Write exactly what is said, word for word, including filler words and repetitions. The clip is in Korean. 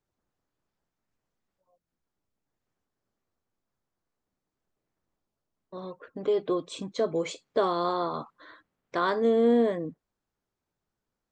아, 근데 너 진짜 멋있다. 나는